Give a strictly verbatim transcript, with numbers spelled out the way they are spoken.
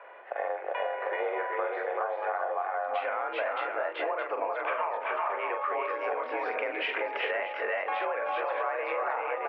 and, and creative person in my entire life. John Legend, one of the most powerful creative forces in the music industry today. Today, join us this Friday night.